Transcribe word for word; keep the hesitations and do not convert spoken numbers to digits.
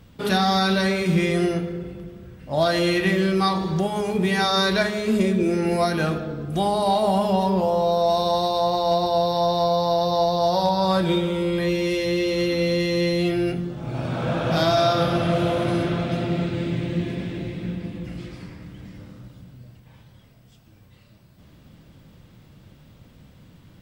عليهم غير المغضوب عليهم ولا الضالين آمين.